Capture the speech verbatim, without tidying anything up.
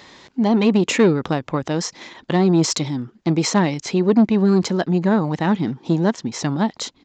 "That may be true," replied Porthos, "but I am used to him, and besides, he wouldn't be willing to let me go without him, he loves me so much."